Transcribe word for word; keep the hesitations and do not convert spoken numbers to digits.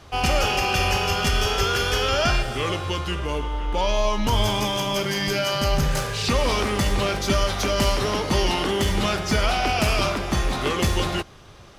गणपति बप्पा मोरिया, शोर मचा चारों ओर मचा। गणपति